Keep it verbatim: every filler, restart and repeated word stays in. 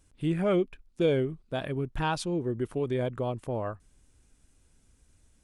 He hoped, though, that it would pass over before they had gone far.